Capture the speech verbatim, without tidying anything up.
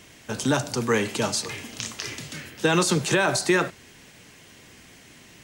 Det är lätt att breaka alltså. Det enda som krävs det är att